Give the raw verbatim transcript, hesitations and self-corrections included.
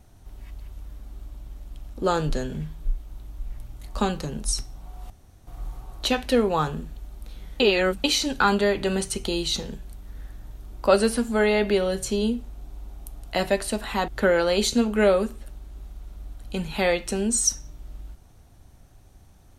London. Contents. Chapter one. Variation under domestication. Causes of variability. Effects of habit. Correlation of growth. Inheritance.